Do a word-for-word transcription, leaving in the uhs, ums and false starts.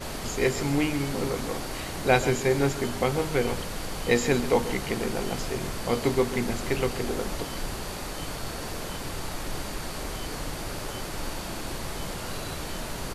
Es muy, bueno, no, las escenas que pasan, pero es el toque que le da la serie. ¿O tú qué opinas? ¿Qué es lo que le da el toque?